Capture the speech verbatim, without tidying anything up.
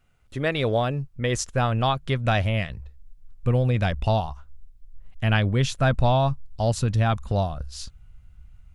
To many a one mayst thou not give thy hand, but only thy paw, and I wish thy paw also to have claws.